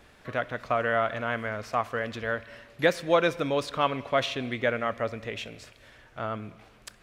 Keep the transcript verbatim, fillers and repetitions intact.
architect at Cloudera, and I'm a software engineer. Guess what is the most common question we get in our presentations? Um,